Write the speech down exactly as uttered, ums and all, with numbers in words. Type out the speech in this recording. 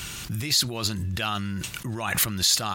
this wasn't done right from the start.